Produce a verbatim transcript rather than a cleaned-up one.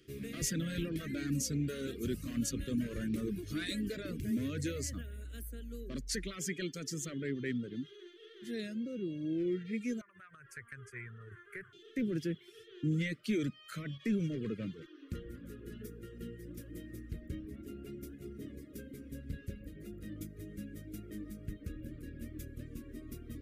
ആ സിനിമയിലുള്ള ഡാൻസിന്റെ ഒരു കോൺസെപ്റ്റ് എന്ന് പറയുന്നത് ഭയങ്കര മേജേഴ്സ് ആണ്. കുറച്ച് ക്ലാസിക്കൽ ടച്ചസ് അവിടെ ഇവിടെയും വരും. പക്ഷെ എന്തൊരു ഒഴുകി നടന്നാണ് ആ ചെക്കൻ ചെയ്യുന്നത്. കെട്ടിപ്പിടിച്ച് ഞെക്കി ഒരു കട്ടി ഉമ്മ കൊടുക്കാൻ തോന്നും.